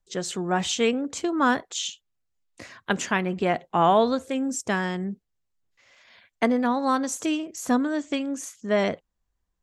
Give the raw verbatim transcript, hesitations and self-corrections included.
just rushing too much. I'm trying to get all the things done. And in all honesty, some of the things that